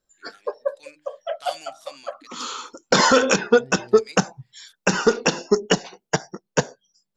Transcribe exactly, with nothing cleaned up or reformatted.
يعني يكون طعمه مخمر كده.